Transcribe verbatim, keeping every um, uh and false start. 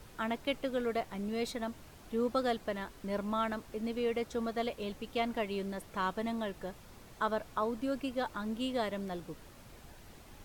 അണക്കെട്ടുകളുടെ അന്വേഷണം, രൂപകൽപ്പന, നിർമ്മാണം എന്നിവയുടെ ചുമതല ഏൽപ്പിക്കാൻ കഴിയുന്ന സ്ഥാപനങ്ങൾക്ക് അവർ ഔദ്യോഗിക അംഗീകാരം നൽകും.